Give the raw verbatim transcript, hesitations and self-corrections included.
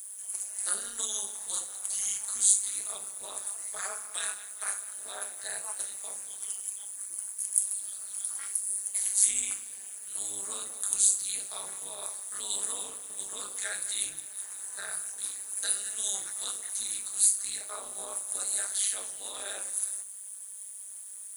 Telu wedi Gusti Allah, papat takwa dhateng Allah. Siji nurut Gusti Allah, loro nurut Kanjeng Nabi. Telu wedi Gusti Allah, wa yakhshallah